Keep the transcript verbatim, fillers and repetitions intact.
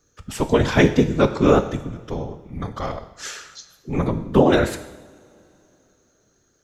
そこにハイテクが加わってくると、なんか、なんかどうやら